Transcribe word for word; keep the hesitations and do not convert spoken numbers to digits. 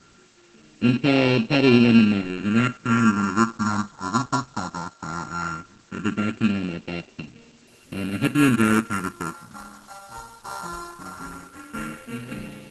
Okay, petty animal, the next time I'm gonna I'll be back to normal at that point. Um, I hope you enjoy the conversation.